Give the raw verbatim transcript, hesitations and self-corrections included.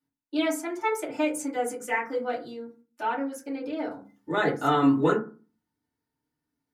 You know, sometimes it hits and does exactly what you thought it was gonna do. Right. So Um, one